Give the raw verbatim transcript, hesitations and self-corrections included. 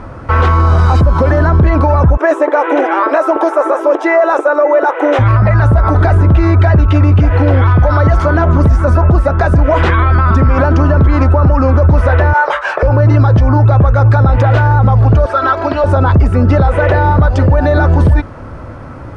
Asokolela pingo akupese kaku naso nkosa sasochela salowela ku ena sakukasiki kali kilikiku koma yeso na pusisa zokuza kazi wa timila ntuja mpili kwa mulungu kusadama omwedi machuluka paka kala ntalama kutosa na kunyosa na izinjila za dama tikwenela kusi